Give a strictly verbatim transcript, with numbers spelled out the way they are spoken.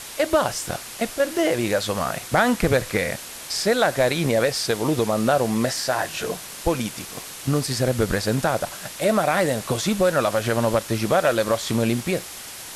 e basta, e perdevi casomai. Ma anche perché se la Carini avesse voluto mandare un messaggio politico non si sarebbe presentata. Emma Raiden così poi non la facevano partecipare alle prossime Olimpiadi.